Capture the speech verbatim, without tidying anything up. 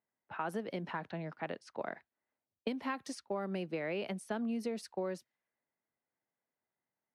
positive impact on your credit score. Impact to score may vary, and some users' scores